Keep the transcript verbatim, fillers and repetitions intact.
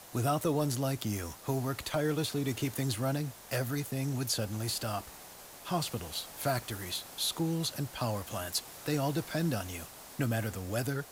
Without the ones like you, who work tirelessly to keep things running, everything would suddenly stop. Hospitals, factories, schools, and power plants, they all depend on you. No matter the weather,